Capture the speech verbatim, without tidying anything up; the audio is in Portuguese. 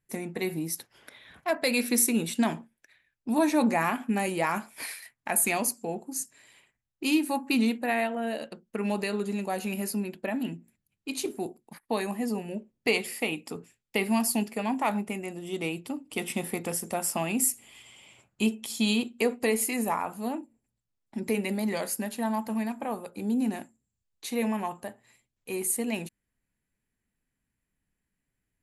Tem um imprevisto. Aí eu peguei e fiz o seguinte, não, vou jogar na I A, assim, aos poucos, e vou pedir para ela, para o modelo de linguagem resumido para mim. E, tipo, foi um resumo perfeito. Teve um assunto que eu não estava entendendo direito, que eu tinha feito as citações, e que eu precisava entender melhor, senão eu ia tirar nota ruim na prova. E, menina, tirei uma nota excelente.